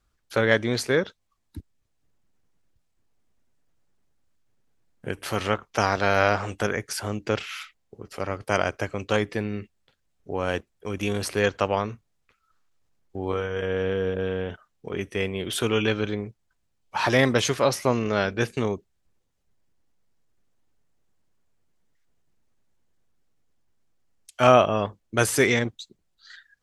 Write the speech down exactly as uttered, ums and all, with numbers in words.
اتفرج على ديمون سلاير. اتفرجت على هانتر اكس هانتر، واتفرجت على اتاك اون تايتن و... وديمون سلاير طبعا، و... وايه تاني، وسولو ليفلنج. وحاليا بشوف اصلا ديث نوت. اه اه بس يعني